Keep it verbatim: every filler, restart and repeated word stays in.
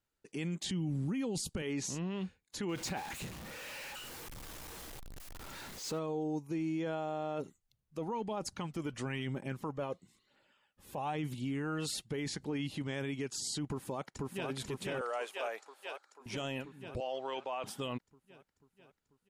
into real space mm-hmm. to attack. So the uh, the robots come through the dream, and for about five years, basically, humanity gets super fucked. Yeah, they just get terrorized by giant ball robots. That